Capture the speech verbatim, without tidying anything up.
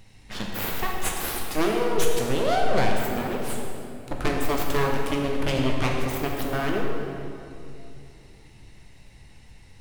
That's really nice. The princess told the king and queen at breakfast next morning.